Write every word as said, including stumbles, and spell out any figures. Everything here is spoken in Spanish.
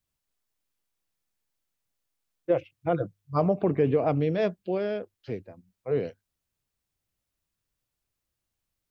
Ya, dale, vamos porque yo, a mí me puede, sí, también. Muy bien.